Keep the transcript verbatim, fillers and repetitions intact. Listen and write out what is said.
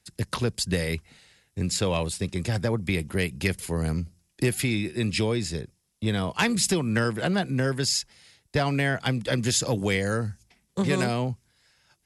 eclipse day. And so I was thinking, God, that would be a great gift for him if he enjoys it. You know, I'm still nervous. I'm not nervous down there. I'm I'm just aware, mm-hmm. you know.